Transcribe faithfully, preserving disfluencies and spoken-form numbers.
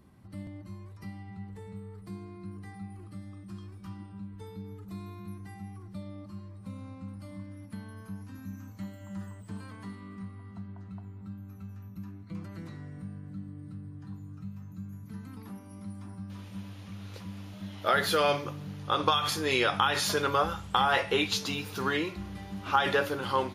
Alright, so I'm unboxing the iCinema i H D three high definition home